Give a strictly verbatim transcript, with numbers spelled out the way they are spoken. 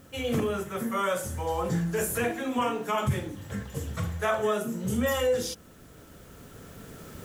He was the firstborn, the second one coming. That was Melchizedek.